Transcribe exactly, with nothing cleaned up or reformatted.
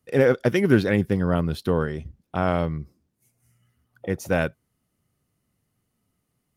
and I think if there's anything around the story, um, it's that